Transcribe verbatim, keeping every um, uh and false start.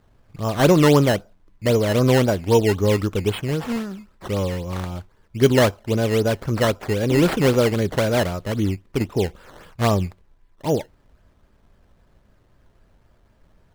Uh, I don't know when that, by the way, I don't know when that Global Girl Group edition is. Mm. So, uh, good luck whenever that comes out to any listeners that are going to try that out. That'd be pretty cool. Um, oh,